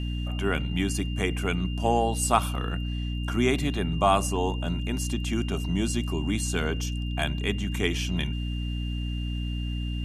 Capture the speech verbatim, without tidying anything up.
Actor and music patron Paul Sacher created in Basel an Institute of Musical Research and Education in